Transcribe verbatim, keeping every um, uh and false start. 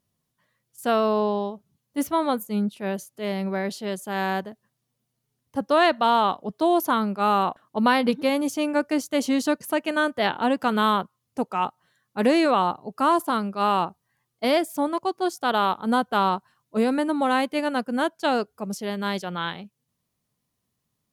So this one was interesting where she said, 例えばお父さんがお前理系に進学して就職先なんてあるかなとか、あるいはお母さんがえそんなことしたらあなたお嫁のもらい手がなくなっちゃうかもしれないじゃない